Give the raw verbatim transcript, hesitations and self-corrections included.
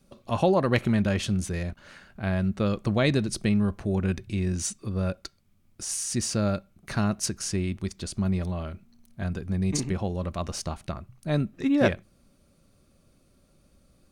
a whole lot of recommendations there. And the, the way that it's been reported is that CISA can't succeed with just money alone, and that there needs mm-hmm. to be a whole lot of other stuff done. And yeah. yeah.